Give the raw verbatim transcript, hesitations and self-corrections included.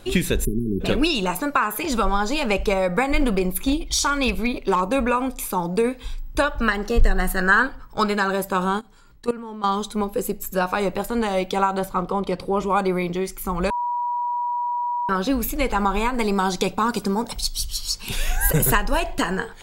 Qui cette semaine? Mais oui, la semaine passée, je vais manger avec euh, Brandon Dubinsky, Sean Avery, leurs deux blondes qui sont deux top mannequins internationaux. On est dans le restaurant, tout le monde mange, tout le monde fait ses petites affaires. Il y a personne euh, qui a l'air de se rendre compte qu'il y a trois joueurs des Rangers qui sont là. Manger aussi d'être à Montréal, d'aller manger quelque part, que tout le monde... Ça, ça doit être tannant.